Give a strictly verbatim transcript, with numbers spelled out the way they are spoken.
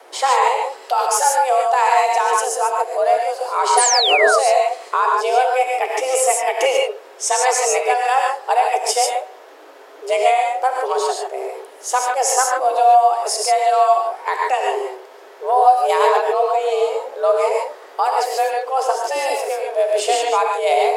है तो अक्सर ये होता है, जहाँ से बात हो रहे हैं कि आशा के भरोसे आप जीवन के कठिन से कठिन समय से निकलकर और एक अच्छे जगह पर पहुंच सकते हैं। सबके सब जो इसके जो एक्टर हैं वो यहाँ लखनऊ के ही लोग हैं और इस फिल्म को सबसे विशेष बात यह है